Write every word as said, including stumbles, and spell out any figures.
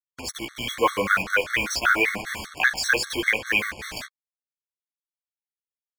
institutions government having access to everything.